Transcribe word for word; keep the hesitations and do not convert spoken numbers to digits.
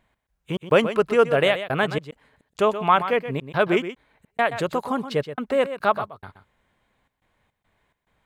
ᱤᱧ ᱵᱟᱹᱧ ᱯᱟᱹᱛᱭᱟᱹᱣ ᱫᱟᱲᱮᱭᱟᱜ ᱠᱟᱱᱟ ᱡᱮ ᱥᱴᱚᱠ ᱢᱟᱨᱠᱮᱴ ᱱᱤᱛ ᱦᱟᱹᱵᱤᱡ ᱨᱮᱭᱟᱜ ᱡᱚᱛᱚ ᱠᱷᱚᱱ ᱪᱮᱛᱟᱱ ᱛᱮ ᱨᱟᱠᱟᱵ ᱟᱠᱟᱱᱟ ᱾